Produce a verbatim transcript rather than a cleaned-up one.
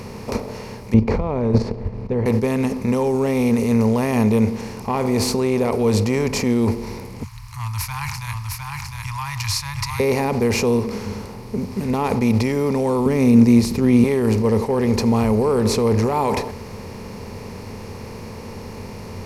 because there had been no rain in the land. And obviously that was due to uh, the fact that the fact that Elijah said to Ahab, there shall not be dew nor rain these three years, but according to my word. So a drought